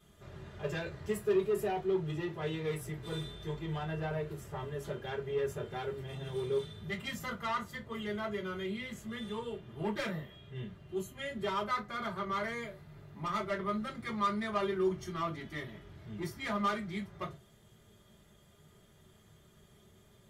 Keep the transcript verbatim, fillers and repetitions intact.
अच्छा, किस तरीके से आप लोग विजय पाइएगा इस सीट पर, क्योंकि माना जा रहा है कि सामने सरकार भी है, सरकार में है वो लोग? देखिए, सरकार से कोई लेना देना नहीं है, इसमें जो वोटर है उसमें ज्यादातर हमारे महागठबंधन के मानने वाले लोग चुनाव जीते हैं, इसलिए हमारी जीत पक्की।